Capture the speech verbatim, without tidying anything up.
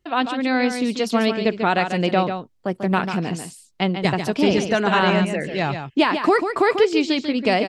entrepreneurs who just want to make a good product and they don't like, they're not chemists. And yeah, that's okay. They just don't know how to answer. Yeah. Yeah. yeah. Cork, cork, cork is usually pretty good.